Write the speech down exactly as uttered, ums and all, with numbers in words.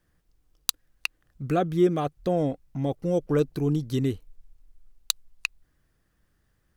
Bla bie ma ton mo kũu kplɔ troni jene.